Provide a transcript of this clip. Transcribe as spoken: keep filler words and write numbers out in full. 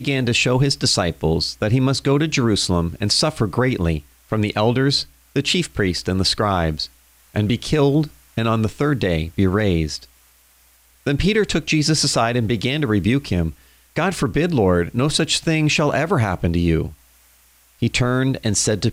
began to show his disciples that he must go to Jerusalem and suffer greatly from the elders, the chief priests, and the scribes, and be killed, and on the third day be raised. Then Peter took Jesus aside and began to rebuke him. God forbid, Lord, no such thing shall ever happen to you. He turned and said to